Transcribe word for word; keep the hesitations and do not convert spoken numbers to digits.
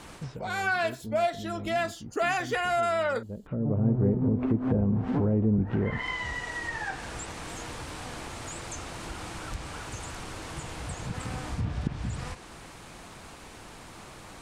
Five special guest treasures! That carbohydrate will kick them right into gear.